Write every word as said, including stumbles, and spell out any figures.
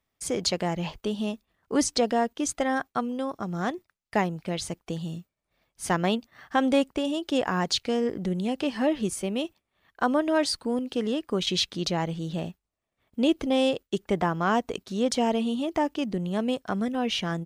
سے جگہ رہتے ہیں اس جگہ کس طرح امن و امان قائم کر سکتے ہیں۔ سامعین، ہم دیکھتے ہیں کہ آج کل دنیا کے ہر حصے میں امن اور سکون کے لیے کوشش کی جا رہی ہے۔ نت نئے اقتدامات کیے جا رہے ہیں تاکہ دنیا میں امن اور شانتی